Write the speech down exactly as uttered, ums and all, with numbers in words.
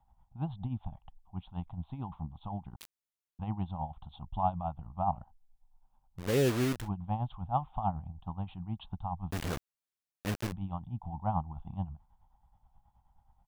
This defect, which they concealed from the soldiers, they resolved to supply by their valor. They agreed to advance without firing till they should reach the top of the hill, and to be on equal ground with the enemy.